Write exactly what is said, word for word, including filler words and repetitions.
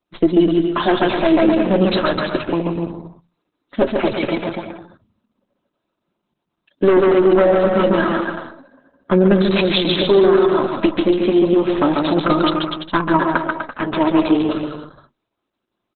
to be contemplated many times before. Let's pray together. Lord, may the words of my mouth and the meditations of all our hearts be pleasing in your sight, O God, our rock and our Redeemer.